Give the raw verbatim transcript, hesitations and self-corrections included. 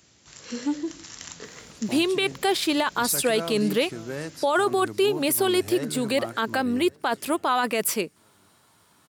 ভীমবেটকা শিলা আশ্রয় কেন্দ্রে পরবর্তী মেসোলিথিক যুগের আঁকা মৃৎপাত্র পাওয়া গেছে।